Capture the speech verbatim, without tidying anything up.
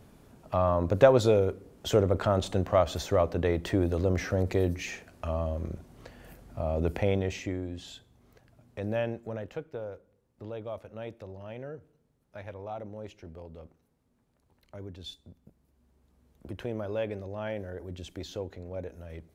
Um, but that was a sort of a constant process throughout the day too, the limb shrinkage, um, uh, the pain issues. And then when I took the, the leg off at night, the liner, I had a lot of moisture buildup. I would just, between my leg and the liner, it would just be soaking wet at night.